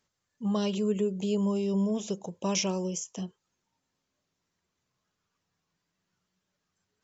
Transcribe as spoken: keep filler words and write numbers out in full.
Мою любимую музыку, пожалуйста.